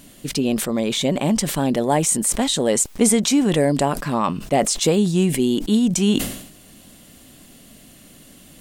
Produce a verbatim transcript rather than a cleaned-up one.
Safety information and to find a licensed specialist, visit Juvederm dot com. That's J U V E D